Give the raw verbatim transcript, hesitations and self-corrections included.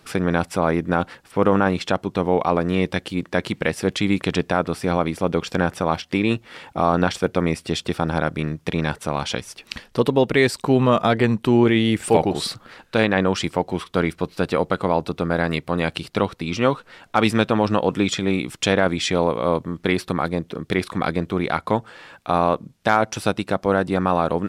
sedemnásť celá jeden v porovnaní s Čaputovou, ale nie je taký, taký presvedčivý, keďže tá dosiahla výsledok štrnásť celá štyri. Na štvrtom mieste Štefan Harabín trinásť celá šesť. Toto bol prieskum agentúry Focus. Focus. To je najnovší Focus, ktorý v podstate opakoval toto meranie po nejakých troch týždňoch. Aby sme to možno odlíčili, včera vyšiel prieskum, agentú, prieskum agentúry Ako. Tá, čo sa týka poradia, mala